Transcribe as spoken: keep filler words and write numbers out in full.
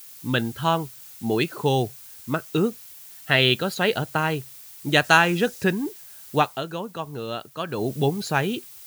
mình thon, mũi khô, mắt ướt, hay có xoáy ở tai, và tai rất thính, hoặc ở gối con ngựa có đủ bốn xoáy,